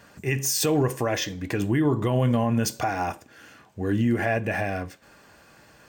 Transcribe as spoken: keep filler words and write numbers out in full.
it's so refreshing because we were going on this path where you had to have